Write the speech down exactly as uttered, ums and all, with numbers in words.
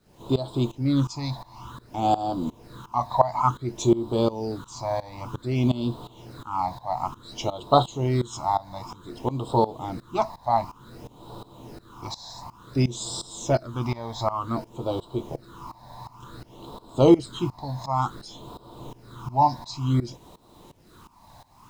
the F E community um, are quite happy to build, say, a Bedini, and quite happy to charge batteries, and they think it's wonderful, and yeah, fine. This, these set of videos are not for those people. Those people that want to use